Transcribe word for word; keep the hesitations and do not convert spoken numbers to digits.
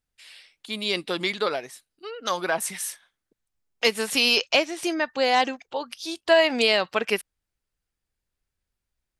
quinientos mil dólares. No, gracias. Eso sí, eso sí me puede dar un poquito de miedo porque